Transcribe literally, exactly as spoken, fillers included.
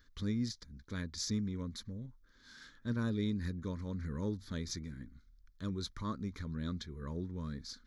pleased and glad to see me once more, and Aileen had got on her old face again, and was partly come round to her old ways.